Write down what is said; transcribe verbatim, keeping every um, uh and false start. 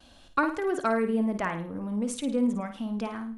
Arthur was already in the dining room when Mister Dinsmore came down.